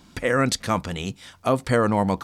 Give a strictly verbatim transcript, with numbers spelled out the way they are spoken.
parent company of Paranormal